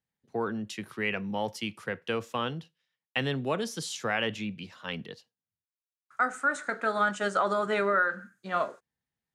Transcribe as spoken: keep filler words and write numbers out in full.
important to create a multi-crypto fund? And then what is the strategy behind it? Our first crypto launches, although they were, you know,